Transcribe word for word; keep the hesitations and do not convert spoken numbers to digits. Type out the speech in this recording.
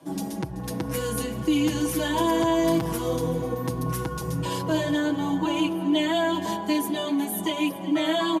'Cause it feels like home. But I'm awake now, there's no mistake now.